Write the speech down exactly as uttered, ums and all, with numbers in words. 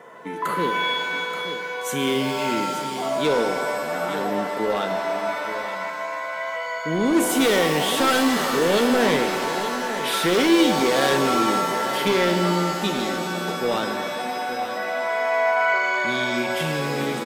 客，今日又阳关，无限山河内，谁言天地宽？已知